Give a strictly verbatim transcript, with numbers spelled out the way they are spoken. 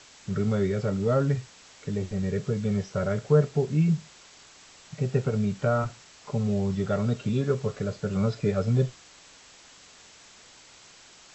un ritmo de vida saludable que le genere pues bienestar al cuerpo y que te permita como llegar a un equilibrio, porque las personas que hacen